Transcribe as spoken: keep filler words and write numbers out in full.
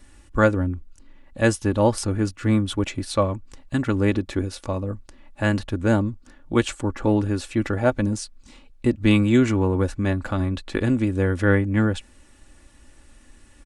brethren, as did also his dreams which he saw, and related to his father, and to them, which foretold his future happiness, it being usual with mankind to envy their very nearest